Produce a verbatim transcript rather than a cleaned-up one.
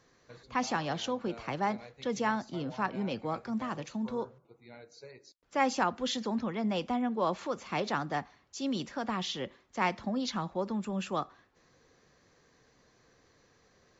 他想要收回台湾，这将引发与美国更大的冲突。在小布什总统任内担任过副财长的基米特大使在同一场活动中说，